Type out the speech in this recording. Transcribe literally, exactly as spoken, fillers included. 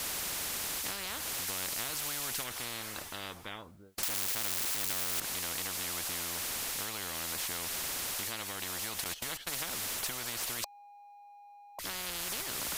Oh, yeah? But as we were talking uh, about this and kind of in our, you know, interview with you earlier on in the show, you kind of already revealed to us, you actually have two of these three. I do.